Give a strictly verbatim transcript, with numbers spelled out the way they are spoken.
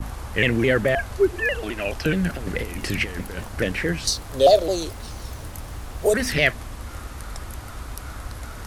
And we are back with Natalie Knowlton of A to Z Ventures. Natalie, what is happening?